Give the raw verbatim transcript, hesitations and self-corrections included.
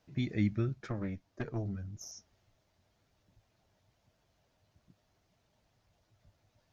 Be able to read the omens.